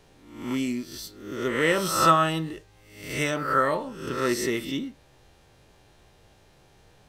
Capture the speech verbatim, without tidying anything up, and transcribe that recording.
we the Rams signed Ham Curl to play safety.